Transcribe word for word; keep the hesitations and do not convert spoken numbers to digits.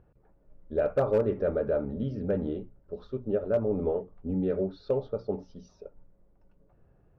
La parole est à Madame Lise Magnier, pour soutenir l'amendement numéro cent soixante-six.